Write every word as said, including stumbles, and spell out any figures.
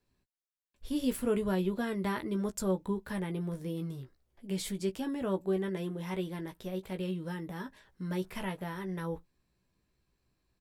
Hihi bũrũri wa Uganda nĩ mũtongu kana nĩ mũthĩni? Gĩcunjĩ kĩa mĩrongo ĩna na ĩmwe harĩ igana kĩa aikari a Uganda maikaraga na